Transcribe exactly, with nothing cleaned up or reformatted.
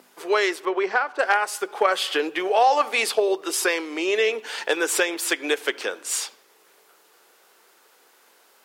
ways, but we have to ask the question, do all of these hold the same meaning and the same significance?